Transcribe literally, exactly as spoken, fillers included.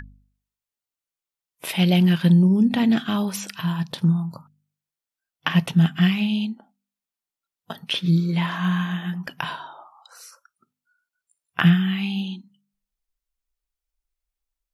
Verlängere nun deine Ausatmung. Atme ein und lang aus. Ein